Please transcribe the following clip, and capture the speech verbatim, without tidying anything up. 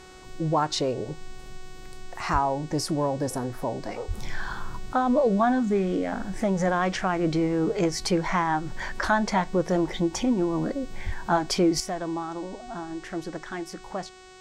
watching how this world is unfolding? Um, one of the uh, things that I try to do is to have contact with them continually uh, to set a model uh, in terms of the kinds of questions